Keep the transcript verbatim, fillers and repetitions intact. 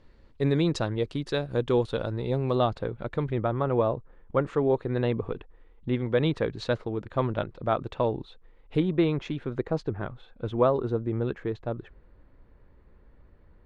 In the meantime, Yaquita, her daughter, and the young mulatto, accompanied by Manuel, went for a walk in the neighborhood, leaving Benito to settle with the commandant about the tolls, he being chief of the custom house as well as of the military establishment.